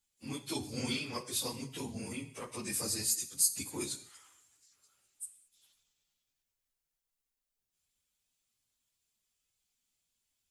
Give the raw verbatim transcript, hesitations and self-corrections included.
muito ruim, uma pessoa muito ruim para poder fazer esse tipo de coisa.